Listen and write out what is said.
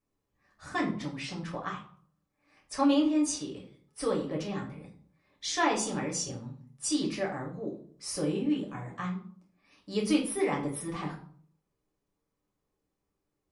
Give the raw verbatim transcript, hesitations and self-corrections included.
恨中生出爱。从明天起，做一个这样的人，率性而行，继之而悟，随遇而安，以最自然的姿态